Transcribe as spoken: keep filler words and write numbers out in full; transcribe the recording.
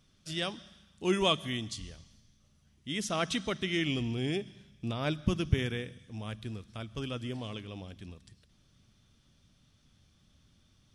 ചെയ്യാം, ഒഴിവാക്കുകയും ചെയ്യാം. ഈ സാക്ഷി പട്ടികയിൽ നിന്ന് നാൽപ്പത് പേരെ മാറ്റി നിർത്തി, നാൽപ്പതിലധികം ആളുകളെ മാറ്റി നിർത്തി.